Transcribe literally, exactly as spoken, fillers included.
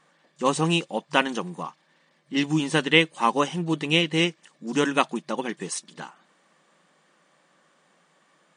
여성이 없다는 점과 일부 인사들의 과거 행보 등에 대해 우려를 갖고 있다고 발표했습니다.